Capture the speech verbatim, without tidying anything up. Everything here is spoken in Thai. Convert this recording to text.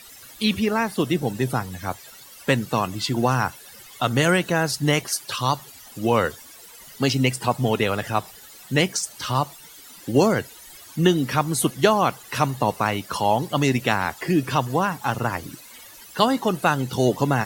อี พี ล่าสุดที่ผมได้ฟังนะครับเป็นตอนที่ชื่อว่า America's Next Top Word ไม่ใช่ Next Top Model นะครับ Next Top Word หนึ่งคำสุดยอดคำต่อไปของอเมริกาคือคำว่าอะไรเขาให้คนฟังโทรเข้ามา